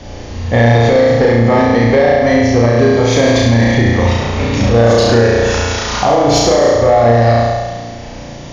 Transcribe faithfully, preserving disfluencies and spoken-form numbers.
And the fact that they invite me back means that I didn't offend too many people. So that was great. I want to start by uh,